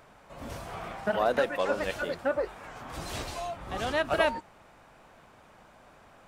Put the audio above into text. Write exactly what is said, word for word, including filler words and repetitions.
Why are they bottlenecking? I don't have trap.